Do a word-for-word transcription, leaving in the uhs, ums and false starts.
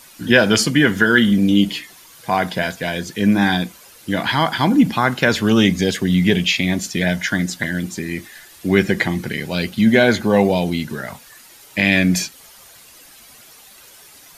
Yeah, this will be a very unique podcast, guys, in that, you know, how, how many podcasts really exist where you get a chance to have transparency with a company? Like, you guys grow while we grow. And